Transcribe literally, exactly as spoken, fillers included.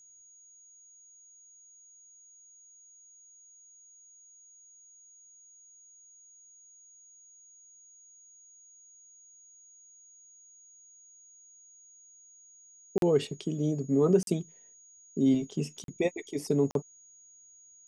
Poxa, que lindo. Me manda assim. E que, que pena que você não tá